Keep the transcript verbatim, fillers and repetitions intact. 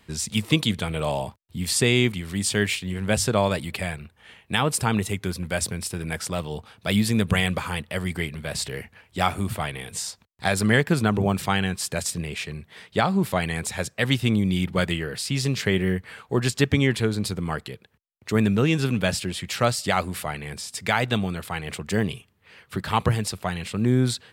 You think you've done it all. You've saved, you've researched, and you've invested all that you can. Now it's time to take those investments to the next level by using the brand behind every great investor, Yahoo Finance. As America's number one finance destination, Yahoo Finance has everything you need, whether you're a seasoned trader or just dipping your toes into the market. Join the millions of investors who trust Yahoo Finance to guide them on their financial journey. For comprehensive financial news,